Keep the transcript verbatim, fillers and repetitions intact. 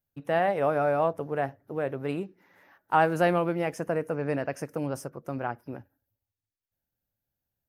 Víte, jo, jo, jo, to bude, to bude dobrý. Ale zajímalo by mě, jak se tady to vyvine, tak se k tomu zase potom vrátíme.